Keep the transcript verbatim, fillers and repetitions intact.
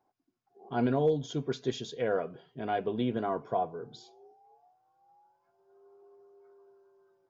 I'm an old superstitious Arab, and I believe in our proverbs.